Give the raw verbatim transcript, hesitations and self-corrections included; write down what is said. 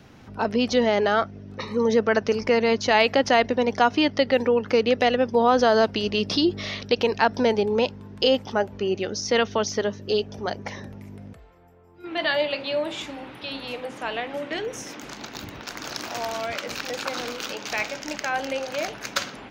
अभी जो है ना मुझे बड़ा दिल कर रहा है चाय का। चाय पे मैंने काफ़ी हद तक कंट्रोल कर लिया। पहले मैं बहुत ज़्यादा पी रही थी, लेकिन अब मैं दिन में एक मग पी रही हूँ, सिर्फ़ और सिर्फ एक मग। बनाने लगी हूँ शूप के ये मसाला नूडल्स, और इसमें से हम एक पैकेट निकाल लेंगे।